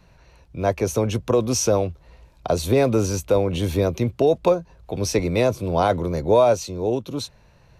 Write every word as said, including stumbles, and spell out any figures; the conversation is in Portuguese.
na questão de produção. As vendas estão de vento em popa, como segmentos no agronegócio e em outros,